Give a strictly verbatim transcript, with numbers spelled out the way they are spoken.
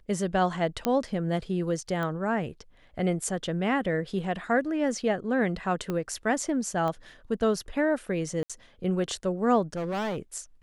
Isabel had told him that he was downright, and in such a matter he had hardly as yet learned how to express himself with those periphrases in which the world delights.